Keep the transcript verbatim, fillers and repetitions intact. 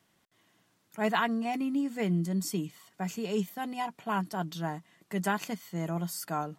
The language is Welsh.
Roedd angen i ni fynd yn syth, felly aethon ni â'r plant adre gyda'r llythyr o'r ysgol.